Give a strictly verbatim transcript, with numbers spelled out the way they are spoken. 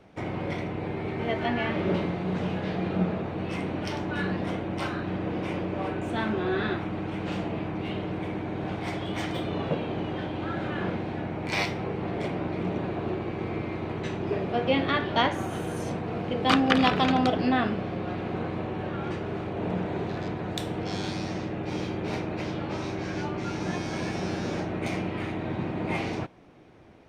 Kelihatan ya. Sama. Bagian atas kita menggunakan nomor enam.